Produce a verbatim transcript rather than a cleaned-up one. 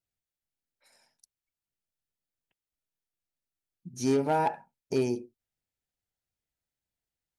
Lleva, eh,